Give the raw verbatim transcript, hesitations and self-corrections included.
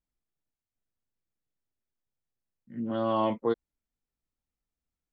No, pues